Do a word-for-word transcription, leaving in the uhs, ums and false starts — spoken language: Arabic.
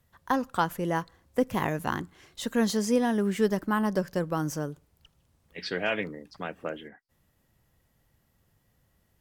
القافلة The Caravan. شكرا جزيلا لوجودك معنا دكتور بانزل. Thanks for having me. It's my pleasure.